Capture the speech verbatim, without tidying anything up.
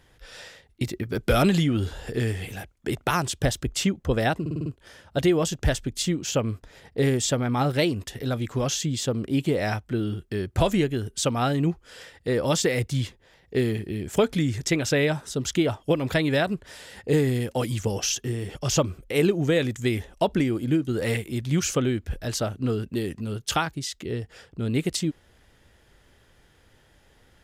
et børnelivet, øh, eller et barns perspektiv på verden. Og det er jo også et perspektiv, som, øh, som er meget rent, eller vi kunne også sige, som ikke er blevet øh, påvirket så meget endnu. Øh, også af de øh, frygtelige ting og sager, som sker rundt omkring i verden, øh, og i vores, øh, og som alle uværligt vil opleve i løbet af et livsforløb, altså noget, øh, noget tragisk, øh, noget negativt.